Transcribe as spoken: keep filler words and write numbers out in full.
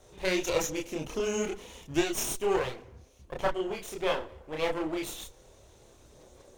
page as we conclude this story. A couple weeks ago, whenever we